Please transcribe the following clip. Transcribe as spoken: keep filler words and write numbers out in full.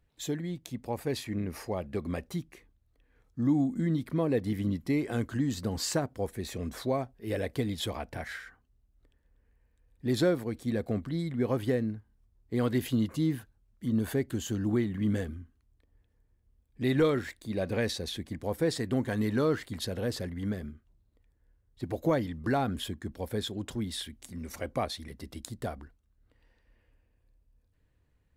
Celui qui professe une foi dogmatique loue uniquement la divinité incluse dans sa profession de foi et à laquelle il se rattache. Les œuvres qu'il accomplit lui reviennent, et en définitive, il ne fait que se louer lui-même. L'éloge qu'il adresse à ce qu'il professe est donc un éloge qu'il s'adresse à lui-même. C'est pourquoi il blâme ce que professe autrui, ce qu'il ne ferait pas s'il était équitable.